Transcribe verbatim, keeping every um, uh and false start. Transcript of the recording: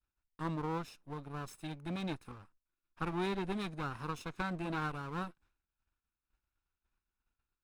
ئەمڕۆژ وەک ڕاستیەک دەمێنێتەوە هەروەیە لە دەمێکدا هەڕەشەکان دێنە هەراوە